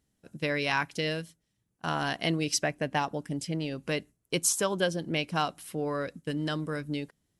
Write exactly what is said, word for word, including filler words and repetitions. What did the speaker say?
very active, uh, and we expect that that will continue. But it still doesn't make up for the number of new